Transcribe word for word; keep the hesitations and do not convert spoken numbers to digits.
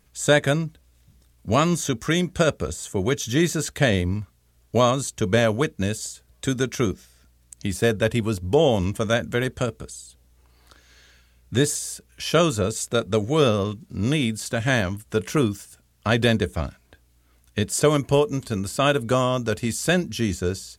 Second, one supreme purpose for which Jesus came was to bear witness to the truth. He said that he was born for that very purpose. This shows us that the world needs to have the truth identified. It's so important in the sight of God that he sent Jesus